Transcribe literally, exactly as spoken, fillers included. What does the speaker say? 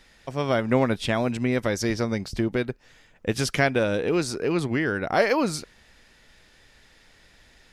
Off of I have no one to challenge me if I say something stupid. It just kind of it was it was weird. I it was.